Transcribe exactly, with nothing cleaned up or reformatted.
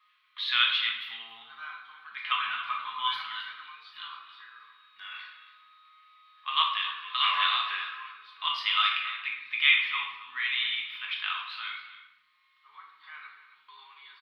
searching for becoming a Pokemon master? No. No. I loved it. I loved it. I loved it. Honestly, like the the game felt really fleshed out. So.